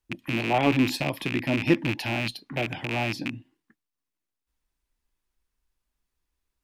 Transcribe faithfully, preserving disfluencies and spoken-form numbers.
and allowed himself to become hypnotized by the horizon.